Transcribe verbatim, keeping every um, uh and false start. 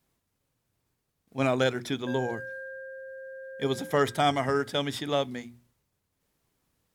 when I led her to the Lord. It was the first time I heard her tell me she loved me.